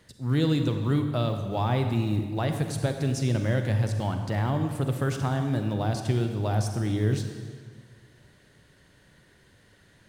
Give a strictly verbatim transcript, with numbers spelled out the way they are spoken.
really the root of why the life expectancy in America has gone down for the first time in the last two of the last three years.